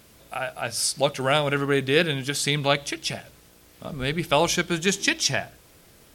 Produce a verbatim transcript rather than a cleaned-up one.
I, I looked around what everybody did, and it just seemed like chit-chat. Uh, maybe fellowship is just chit-chat.